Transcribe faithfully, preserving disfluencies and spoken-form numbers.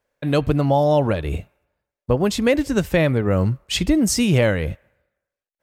hadn't opened them all already. But when she made it to the family room, she didn't see Harry.